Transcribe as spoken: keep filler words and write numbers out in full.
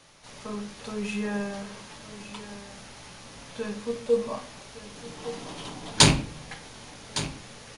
protože to je fotoba.